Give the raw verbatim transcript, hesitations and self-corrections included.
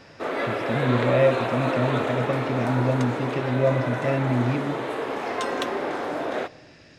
كنت تعمل روايات وتعمل كمان حاجة تانية كده، عامل زي ما في كده اللي هو مثلا كان بيجيبه